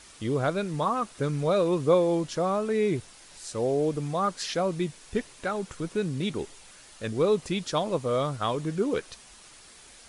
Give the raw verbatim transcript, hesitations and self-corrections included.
You haven't marked them well, though, Charlie. So the marks shall be picked out with a needle, and we'll teach Oliver how to do it."